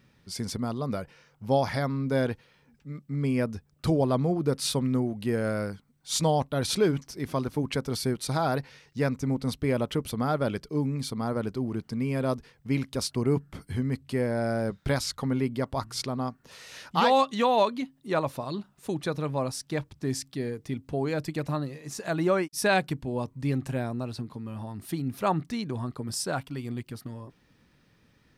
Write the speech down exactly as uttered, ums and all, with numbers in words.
sinsemellan där. Vad händer med tålamodet som nog eh, snart är slut ifall det fortsätter att se ut så här gentemot en spelartrupp som är väldigt ung, som är väldigt orutinerad. Vilka står upp? Hur mycket press kommer ligga på axlarna? Ja, jag i alla fall fortsätter att vara skeptisk till Poya. Jag tycker att han är, eller jag är säker på att det är en tränare som kommer ha en fin framtid och han kommer säkerligen lyckas nå